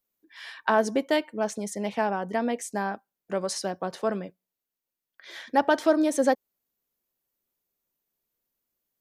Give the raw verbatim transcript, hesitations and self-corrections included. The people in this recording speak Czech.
A zbytek vlastně si nechává Dramex na provoz své platformy. Na platformě se zatím